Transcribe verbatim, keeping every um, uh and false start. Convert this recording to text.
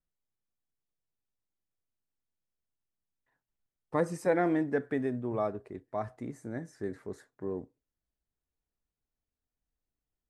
Mas, sinceramente, dependendo do lado que ele partisse, né? Se ele fosse pro.